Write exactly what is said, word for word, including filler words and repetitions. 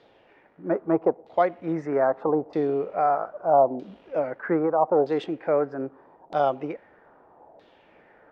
make, make it quite easy, actually, to uh, um, uh, create authorization codes. And uh, the